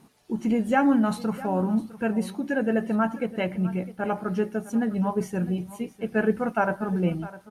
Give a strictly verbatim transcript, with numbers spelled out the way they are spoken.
Utilizziamo il nostro forum per discutere delle tematiche tecniche, per la progettazione di nuovi servizi e per riportare problemi.